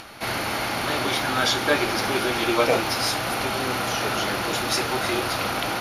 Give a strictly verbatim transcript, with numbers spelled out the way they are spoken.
Мы обычно наши таргеты используем элеватор после всех